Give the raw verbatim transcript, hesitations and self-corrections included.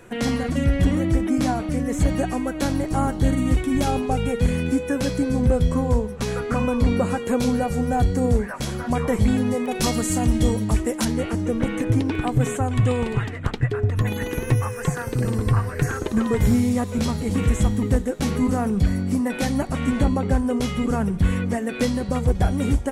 ලෙසද අමතන්නේ ආදරිය කියා මගේ හිතවතින් උඹ කෝ මම නුඹ හට මුලා වුණාතෝ මට හීනෙන්න පවසන්දෝ අපේ අනේ අත මෙතකින් අවසන්දෝ නුඹ ගියේ යටි මගේ හිත සතුටද උදුරන් හින ගැන අතින් ගම ගන්න මුදුරන් වැළපෙන්න බව දන්නේ හිත